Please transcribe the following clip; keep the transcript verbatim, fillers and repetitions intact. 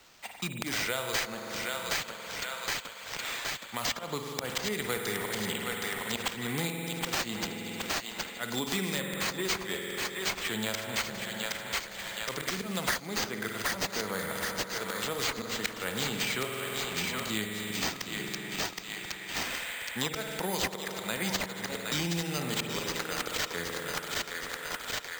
и безжалостно, безжалостно, безжалостно. Масштабы потерь в этой войне, в этой войне оценены и посеяны, а глубинные последствия еще не отмечены, еще не отмечены. В определенном смысле гражданская война продолжалась в нашей стране еще многие десятилетия. Не так просто установить, когда именно началась гражданская война.